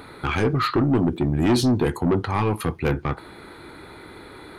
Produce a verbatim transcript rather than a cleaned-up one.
Eine halbe Stunde mit dem Lesen der Kommentare verplempert.